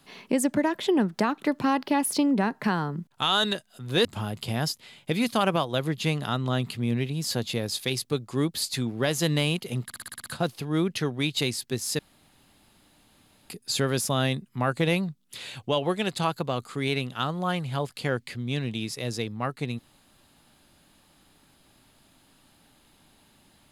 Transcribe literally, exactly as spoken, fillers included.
is a production of D R podcasting dot com. On this podcast, have you thought about leveraging online communities such as Facebook groups to resonate and c- cut through to reach a specific service line marketing? Well, we're going to talk about creating online healthcare communities as a marketing